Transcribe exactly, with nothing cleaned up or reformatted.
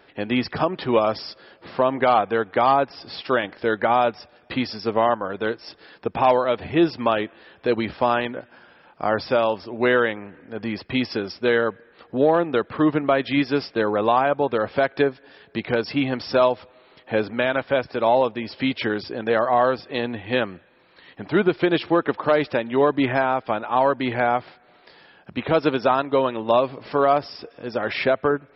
And these come to us from God. They're God's strength. They're God's pieces of armor. It's the power of His might that we find ourselves wearing these pieces. They're worn, they're proven by Jesus, they're reliable, they're effective because He Himself has manifested all of these features, and they are ours in Him. And through the finished work of Christ on your behalf, on our behalf, because of His ongoing love for us as our shepherd,